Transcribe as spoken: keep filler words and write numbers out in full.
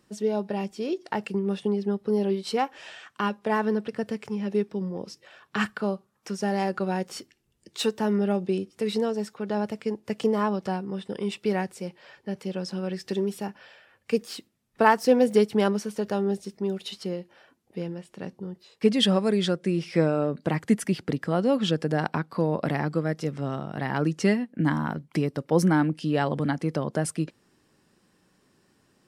vie obrátiť, aj keď možno nie sme úplne rodičia, a práve napríklad tá kniha vie pomôcť. Ako to zareagovať, čo tam robiť. Takže naozaj skôr dáva taký, taký návod a možno inšpirácie na tie rozhovory, s ktorými sa, keď pracujeme s deťmi alebo sa stretávame s deťmi, určite vieme stretnúť. Keď už hovoríš o tých praktických príkladoch, že teda ako reagovať v realite na tieto poznámky alebo na tieto otázky,